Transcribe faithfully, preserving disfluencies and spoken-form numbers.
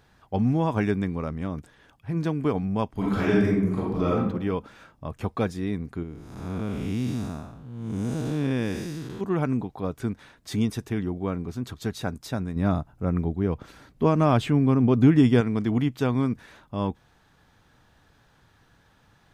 업무와 관련된 거라면 행정부의 업무와 본 관련된 것보다는 도리어 어, 격가진 그 수를 하는 것과 같은 증인 채택을 요구하는 것은 적절치 않지 않느냐라는 거고요. 또 하나 아쉬운 거는 뭐 늘 얘기하는 건데 우리 입장은 어,